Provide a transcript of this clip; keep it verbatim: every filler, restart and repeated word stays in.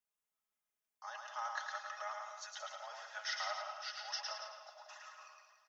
Ein Park Rennplan sitzt an häufiger Schad- und Stoßstangen gut flügeln.